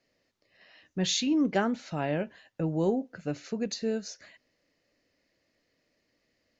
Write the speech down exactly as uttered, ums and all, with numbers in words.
Machine gun fire awoke the fugitives